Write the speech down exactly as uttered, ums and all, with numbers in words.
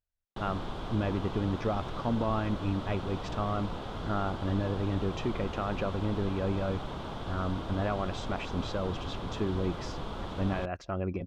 Um, maybe they're doing the draft combine in eight weeks time, uh, and they know that they're going to do a two K time trial, they're going to do a yo-yo, um, and they don't want to smash themselves just for two weeks. They know that's not going to get